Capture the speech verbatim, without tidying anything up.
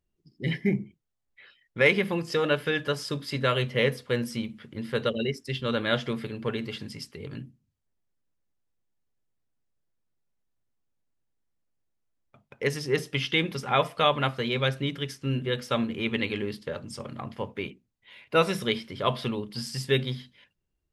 Welche Funktion erfüllt das Subsidiaritätsprinzip in föderalistischen oder mehrstufigen politischen Systemen? Es ist, es bestimmt, dass Aufgaben auf der jeweils niedrigsten wirksamen Ebene gelöst werden sollen. Antwort B. Das ist richtig, absolut. Das ist wirklich